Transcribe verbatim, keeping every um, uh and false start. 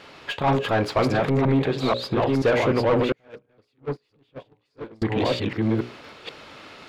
Straße dreiundzwanzig angemietet. Das sind auch sehr schöne Räumlichkeiten. Wirklich